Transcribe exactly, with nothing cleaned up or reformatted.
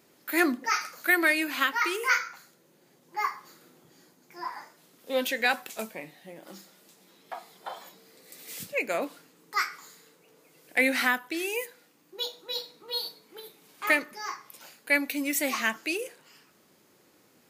Graham, Graham, are you happy? You want your gup? Okay, hang on. There you go. Are you happy? Graham, Graham, can you say happy?